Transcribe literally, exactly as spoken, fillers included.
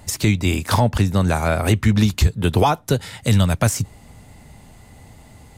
Est-ce qu'il y a eu des grands présidents de la République de droite? Elle n'en a pas cité.